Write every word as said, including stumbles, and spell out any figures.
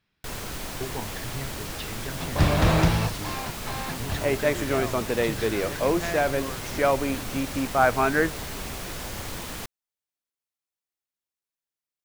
Hey, thanks for joining us on today's video. oh seven Shelby G T five hundred.